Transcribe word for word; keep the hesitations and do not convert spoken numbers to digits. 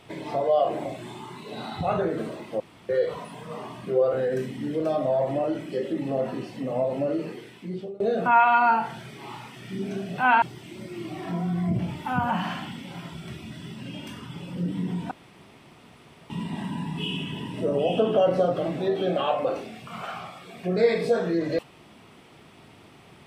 सवाल okay. You are a, you are normal, getting what is normal. Ah. Ah. Ah. The vocal cords are completely normal. Today it's a